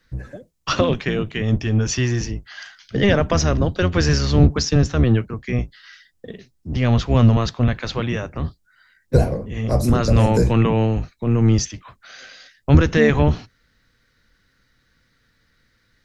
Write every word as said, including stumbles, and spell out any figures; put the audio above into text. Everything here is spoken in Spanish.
Ok, ok, entiendo. Sí, sí, sí. Puede llegar a pasar, ¿no? Pero pues esas son cuestiones también, yo creo que, eh, digamos, jugando más con la casualidad, ¿no? Claro, Eh, más no absolutamente. con lo, con lo místico. Hombre, te dejo.